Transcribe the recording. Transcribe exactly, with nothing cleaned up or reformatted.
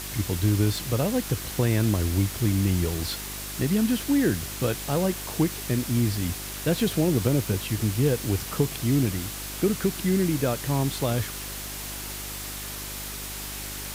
people do this, but I like to plan my weekly meals. Maybe I'm just weird, but I like quick and easy. That's just one of the benefits you can get with CookUnity. Go to cookunity dot com slash